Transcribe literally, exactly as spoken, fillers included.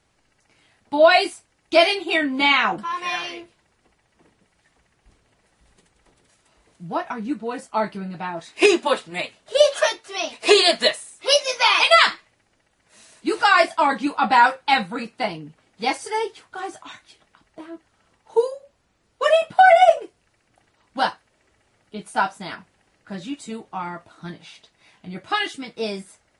Boys, get in here now. Coming. What are you boys arguing about? He pushed me. He tricked me. He did this. He did that. Enough! You guys argue about everything. Yesterday, you guys argued about who would eat pudding. Well, it stops now, because you two are punished. And your punishment is